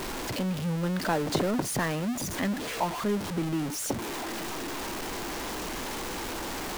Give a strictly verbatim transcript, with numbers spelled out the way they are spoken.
in human culture, science, and occult beliefs.